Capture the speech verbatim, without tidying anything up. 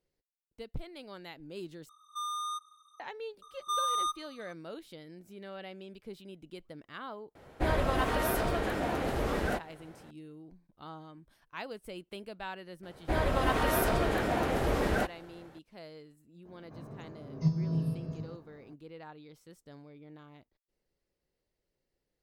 depending on that major, I mean, get, go ahead and feel your emotions, you know what I mean? Because you need to get them out. Advertising to you, um, I would say think about it as much as you can. You know what I mean? Because you want to just kind of really think it over and get it out of your system where you're not